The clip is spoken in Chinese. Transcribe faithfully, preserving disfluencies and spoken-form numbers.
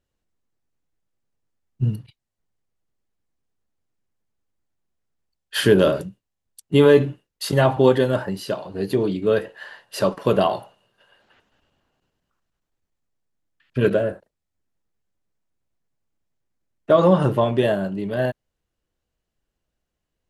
嗯，是的，因为新加坡真的很小，它就一个小破岛。是的，交通很方便，里面